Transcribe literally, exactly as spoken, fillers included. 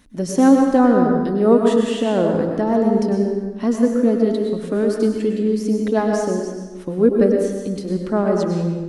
The South Durham and Yorkshire Show at Darlington has the credit for first introducing classes for whippets into the prize ring.